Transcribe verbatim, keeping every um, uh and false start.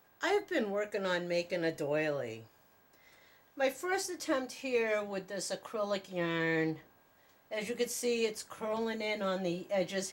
I've been working on making a doily. My first attempt here with this acrylic yarn, as you can see, it's curling in on the edges